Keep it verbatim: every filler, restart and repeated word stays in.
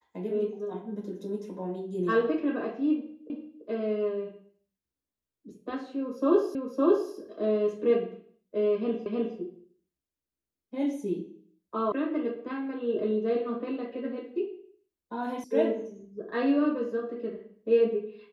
أجيب لِك بالضبط. بتلتمية، ربعمية على جنيه. فكرة بقى في آآ pistachio sauce وsauce آآ spread آآ healthy healthy. healthy. آه الbrand اللي بتعمل ال زي النوتيلا كده healthy. آه هي spread. بالض أيوه بالضبط كده، هي دي.